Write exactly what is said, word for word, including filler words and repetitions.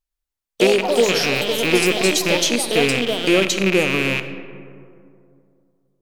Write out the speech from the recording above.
И кожу безупречно чистую и очень белую.